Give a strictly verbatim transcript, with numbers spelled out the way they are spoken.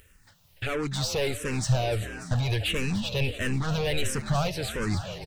How would you say things have, have either changed, and, and were there any surprises for you?